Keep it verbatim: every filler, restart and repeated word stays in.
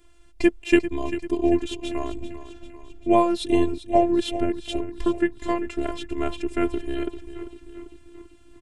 Tip Chipmunk, the oldest son, was in all respects a perfect contrast to Master Featherhead.